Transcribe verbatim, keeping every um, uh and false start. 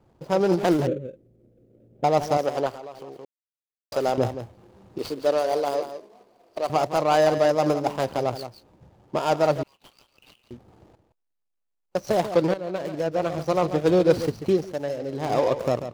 فهم المحل خلاص صابحنا خلاص سلامه يسد الله رفعت الراية البيضاء من ضحى خلاص ما أدرك الصيح كنا هنا إذا أنا حصلنا في حدود الستين سنة يعني لها أو أكثر